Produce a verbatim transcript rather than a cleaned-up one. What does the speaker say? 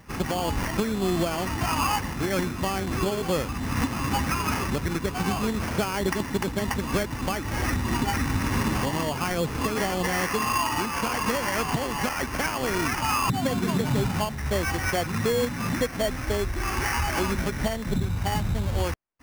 the ball extremely well. Here he finds Goldberg. Looking to get to the inside against the defensive Greg Spice. Former Ohio State All-American. Inside there, bullseye Callie. Making just a pump fake. It's that big stick head fake where you pretend to be passing or